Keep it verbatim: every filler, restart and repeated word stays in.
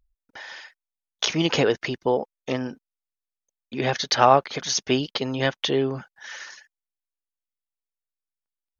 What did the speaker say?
communicate with people, and you have to talk, you have to speak, and you have to